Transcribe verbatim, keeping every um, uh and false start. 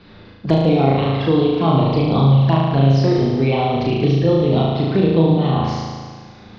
That they are actually commenting on the fact that a certain reality is building up to critical mass.